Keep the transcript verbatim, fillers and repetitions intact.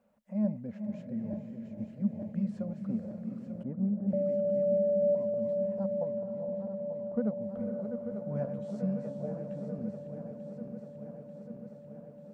And Mister Steele, if you would be so good, give me the name of those critical people who have to cease in order to live.